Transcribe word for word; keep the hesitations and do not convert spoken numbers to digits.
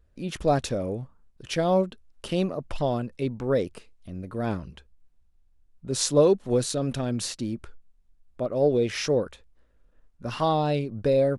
each plateau, the child came upon a break in the ground. The slope was sometimes steep, but always short. The high, bare